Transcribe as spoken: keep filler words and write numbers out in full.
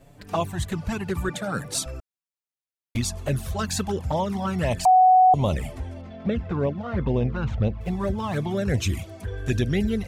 offers competitive returns and flexible online access to money. Make the reliable investment in reliable energy. The Dominion